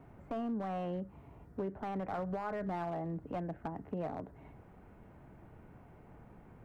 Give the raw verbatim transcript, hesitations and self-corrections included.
same way we planted our watermelons in the front field.